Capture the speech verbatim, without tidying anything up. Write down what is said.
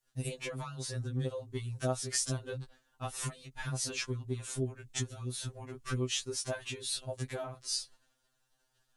the intervals in the middle being thus extended, a free passage will be afforded to those who would approach the statues of the gods.